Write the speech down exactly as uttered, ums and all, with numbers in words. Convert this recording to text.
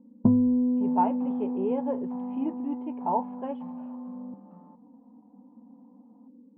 Die weibliche Ähre ist vielblütig aufrecht